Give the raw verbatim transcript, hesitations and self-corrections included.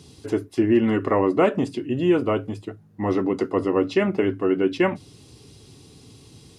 з цивільною правоздатністю і дієздатністю, може бути позивачем та відповідачем